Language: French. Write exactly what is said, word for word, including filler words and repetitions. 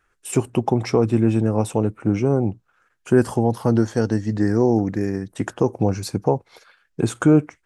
Surtout comme tu as dit, les générations les plus jeunes, tu les trouves en train de faire des vidéos ou des TikTok, moi je sais pas. Est-ce que tu